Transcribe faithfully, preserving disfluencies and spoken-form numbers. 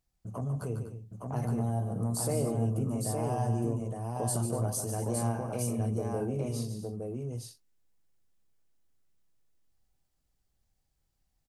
como que armar, no sé, un itinerario, cosas por hacer allá en donde vives.